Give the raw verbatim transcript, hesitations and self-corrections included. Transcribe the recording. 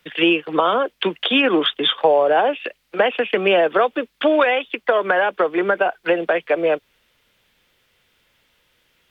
δείγμα του κύρους της χώρας μέσα σε μια Ευρώπη που έχει τρομερά προβλήματα, δεν υπάρχει καμία